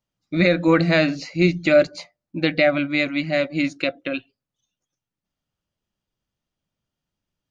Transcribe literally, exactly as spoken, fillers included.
Where God has his church, the devil will have his capital.